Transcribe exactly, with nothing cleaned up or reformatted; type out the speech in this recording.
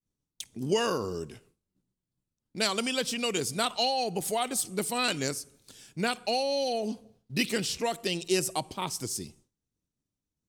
word. Now, let me let you know this. Not all, before I just define this, not all deconstructing is apostasy.